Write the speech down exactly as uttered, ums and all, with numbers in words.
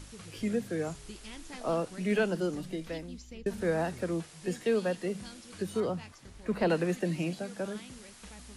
kildefører. Og lytterne ved måske ikke, hvad en kildefører er. Kan du beskrive, hvad det betyder? Du kalder det vist en handler, gør du ikke?